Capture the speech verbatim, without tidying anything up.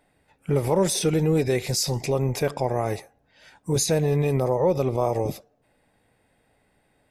Lebruǧ s ul n widak yessenṭlen tiqeṛṛa-y, ussan-nni n ṛṛɛud lbaṛud.